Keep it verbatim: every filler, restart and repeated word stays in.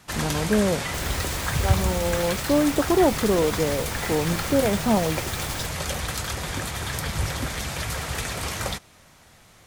なので、あのそういうところをプロでこう見てファンを